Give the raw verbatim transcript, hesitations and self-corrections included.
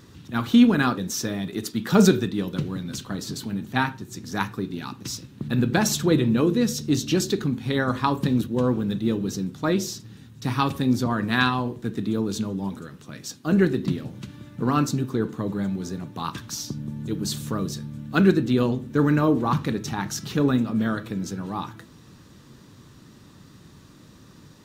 Now, he went out and said it's because of the deal that we're in this crisis, when in fact it's exactly the opposite. And the best way to know this is just to compare how things were when the deal was in place to how things are now that the deal is no longer in place. Under the deal, Iran's nuclear program was in a box. It was frozen. Under the deal, there were no rocket attacks killing Americans in Iraq.